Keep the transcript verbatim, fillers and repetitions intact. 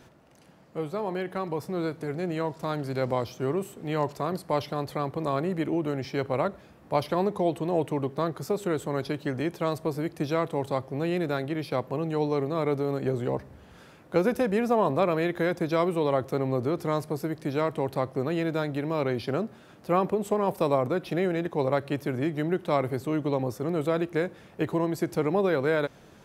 Özlem, Amerikan basın özetlerine New York Times ile başlıyoruz. New York Times, Başkan Trump'ın ani bir U dönüşü yaparak başkanlık koltuğuna oturduktan kısa süre sonra çekildiği Trans-Pasifik Ticaret Ortaklığı'na yeniden giriş yapmanın yollarını aradığını yazıyor. Gazete bir zamanlar Amerika'ya tecavüz olarak tanımladığı Trans-Pasifik Ticaret Ortaklığı'na yeniden girme arayışının Trump'ın son haftalarda Çin'e yönelik olarak getirdiği gümrük tarifesi uygulamasının özellikle ekonomisi tarıma dayalı